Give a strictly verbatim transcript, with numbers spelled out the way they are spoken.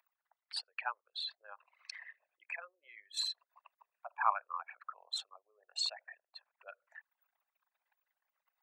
to the canvas. Now, you can use a palette knife, of course, and I will in a second, but